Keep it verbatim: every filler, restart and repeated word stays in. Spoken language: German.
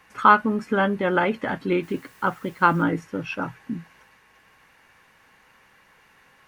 Austragungsland der Leichtathletik-Afrikameisterschaften.